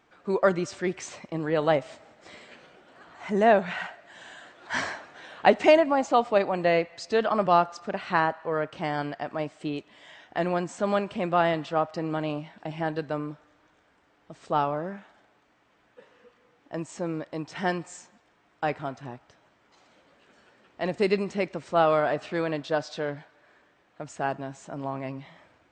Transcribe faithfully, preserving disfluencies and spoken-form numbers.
Who are these freaks in real life? Hello. I painted myself white one day, stood on a box, put a hat or a can at my feet, and when someone came by and dropped in money, I handed them a flower and some intense eye contact. And if they didn't take the flower, I threw in a gesture of sadness and longing.